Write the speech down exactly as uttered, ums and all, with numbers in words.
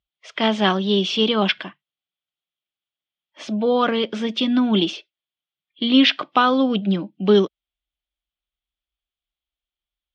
— сказал ей Сережка. Сборы затянулись. Лишь к полудню был